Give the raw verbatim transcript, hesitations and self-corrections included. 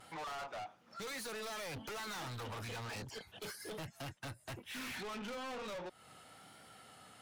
Io ho visto arrivare planando praticamente. Buongiorno.